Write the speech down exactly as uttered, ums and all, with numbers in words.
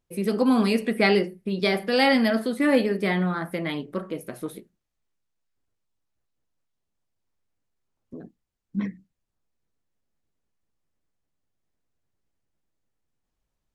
Sí, son como muy especiales. Si ya está el arenero sucio, ellos ya no hacen ahí porque está sucio. No.